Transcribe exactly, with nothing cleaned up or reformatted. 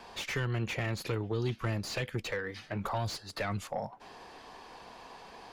Sherman Chancellor Willy Brandt's secretary and caused his downfall.